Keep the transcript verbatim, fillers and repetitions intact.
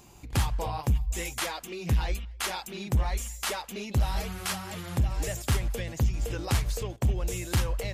Pop off, they got me hype, got me right, got me like. Let's bring fantasies to life, so cool, I need a little